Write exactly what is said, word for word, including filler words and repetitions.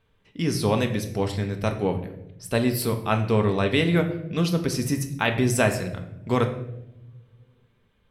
и зоны беспошлинной торговли. Столицу Андорру-ла-Велью нужно посетить обязательно. Город